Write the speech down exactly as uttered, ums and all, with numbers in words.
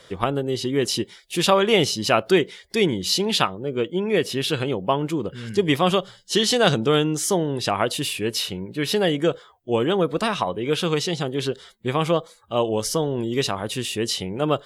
喜欢的那些乐器去稍微练习一下，对对你欣赏那个音乐其实是很有帮助的、嗯、就比方说其实现在很多人送小孩去学琴，就是现在一个我认为不太好的一个社会现象，就是比方说呃，我送一个小孩去学琴，那么